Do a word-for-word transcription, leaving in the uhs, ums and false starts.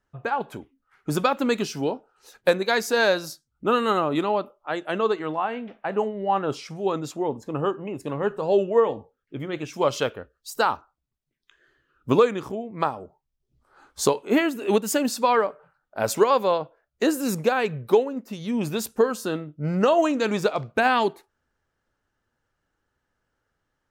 about to. He's about to make a shvuah, and the guy says, no, no, no, no, you know what? I, I know that you're lying. I don't want a shvuah in this world. It's going to hurt me. It's going to hurt the whole world if you make a shvuah sheker. Stop. So here's the, with the same svara as Rava, is this guy going to use this person knowing that he's about